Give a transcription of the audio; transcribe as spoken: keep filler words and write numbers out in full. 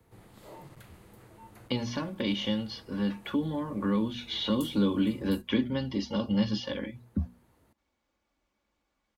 In some patients, the tumor grows so slowly that treatment is not necessary.